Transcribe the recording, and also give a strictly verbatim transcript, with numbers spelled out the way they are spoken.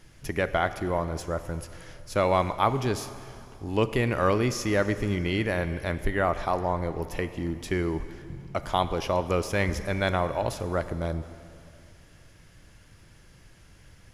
to get back to you on this reference. So um, I would just look in early, see everything you need, and, and figure out how long it will take you to accomplish all of those things. And then I would also recommend